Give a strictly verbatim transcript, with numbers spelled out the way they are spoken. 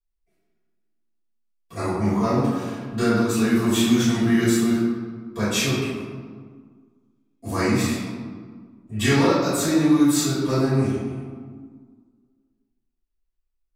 Пророк Мухаммад, да благословит его Всевышний, приветствует, подчеркивает: воистину, дела оцениваются по намерению.